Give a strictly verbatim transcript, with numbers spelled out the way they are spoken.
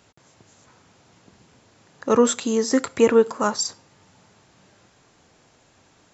русский язык первый класс